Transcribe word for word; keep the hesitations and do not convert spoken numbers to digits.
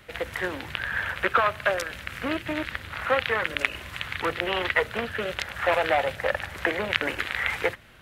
Too, because a defeat for Germany would mean a defeat for America. Believe me.